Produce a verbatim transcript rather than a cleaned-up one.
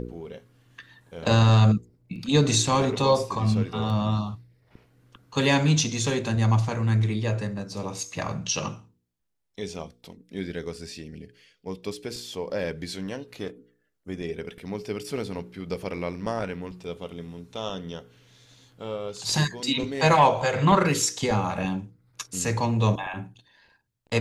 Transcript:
pure. Eh, Ehm, io di altri solito posti di con, solito? eh, con gli amici di solito andiamo a fare una grigliata in mezzo alla spiaggia. Esatto, io direi cose simili. Molto spesso eh, bisogna anche vedere, perché molte persone sono più da farla al mare, molte da farla in montagna. Eh, secondo Senti, me... però per non rischiare, Mm. secondo me,